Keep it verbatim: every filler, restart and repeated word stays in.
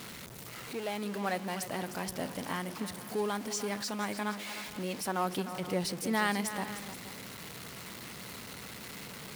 Kyllä, ja niin kuin monet näistä ehdokkaista, joiden äänet kuullaan tässä jakson aikana, niin sanookin, että jos et sinä äänestä